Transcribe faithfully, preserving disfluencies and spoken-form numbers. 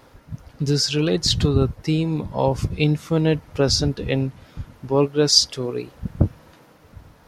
This relates to the theme of infinite present in Borges' story.